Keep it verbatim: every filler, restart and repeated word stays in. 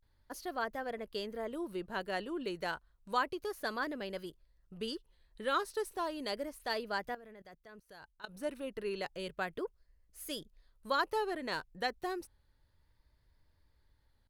రాష్ట్ర వాతావరణ కేంద్రాలు విభాగాలు లేదా వాటితో సమానమైనవి, బి రాష్ట్ర స్థాయి నగర స్థాయి వాతావరణ దత్తాంశ అబ్జర్వేటరీల ఏర్పాటు, సి వాతావరణ దత్తాంశ